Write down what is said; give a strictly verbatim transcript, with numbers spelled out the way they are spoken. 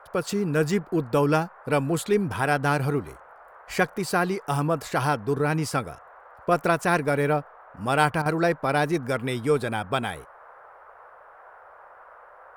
पछि नजिब उद दौला र मुस्लिम भारादारहरूले शक्तिशाली अहमद शाह दुर्रानीसँग पत्राचार गरेर मराठाहरूलाई पराजित गर्ने योजना बनाए।